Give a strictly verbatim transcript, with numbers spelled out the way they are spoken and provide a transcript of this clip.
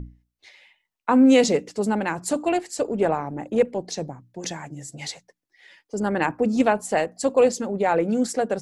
A měřit, to znamená, cokoliv, co uděláme, je potřeba pořádně změřit. To znamená podívat se, cokoliv jsme udělali, newsletter